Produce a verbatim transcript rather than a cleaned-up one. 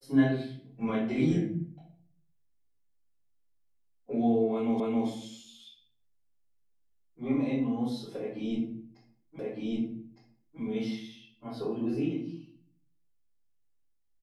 أرسنال ومدريد ونص. بما إنه نص فأكيد أكيد مش مسعود أوزيل.